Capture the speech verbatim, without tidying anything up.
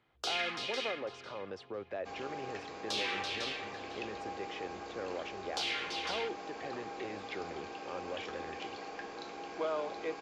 Um, one of our Lex columnists wrote that Germany has been like junked in its addiction to Russian gas. How dependent is Germany on Russian energy? Well, it